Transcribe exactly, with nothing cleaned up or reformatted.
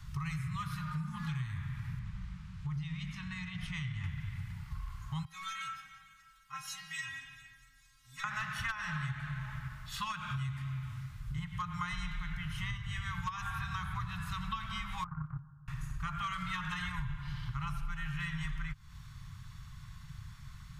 произносит мудрые, удивительные речения. Он говорит о себе: «Я начальник, сотник, и под моим попечением и властью находятся многие воины, которым я даю распоряжение при...»